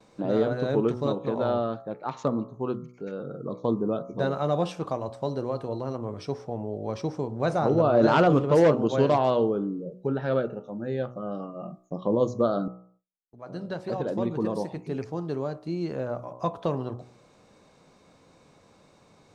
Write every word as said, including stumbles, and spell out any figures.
احنا ايام انا ايام طفولتنا طفولتنا اه. وكده كانت احسن من طفولة آه، الاطفال دلوقتي ده انا طبعا. انا بشفق على الاطفال دلوقتي والله لما بشوفهم، واشوف وازعل هو لما الاقي العالم الطفل ماسك اتطور الموبايل. بسرعة وكل حاجة بقت رقمية ف... فخلاص بقى وبعدين ده في الحاجات القديمة اطفال دي كلها بتمسك راحت يعني. التليفون دلوقتي آه، اكتر من